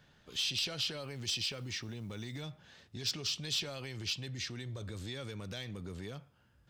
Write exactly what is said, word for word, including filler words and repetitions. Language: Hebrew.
שישה שערים ושישה בישולים בליגה, יש לו שני שערים ושני בישולים בגביע, והם עדיין בגביע.